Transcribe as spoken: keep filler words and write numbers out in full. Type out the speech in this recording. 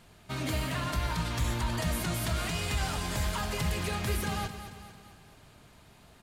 Adesso sono io a dirti che ho bisogno.